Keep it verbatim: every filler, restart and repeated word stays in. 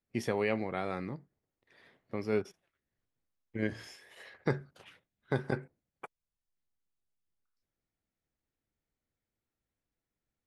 y cebolla morada, ¿no? Entonces, eh,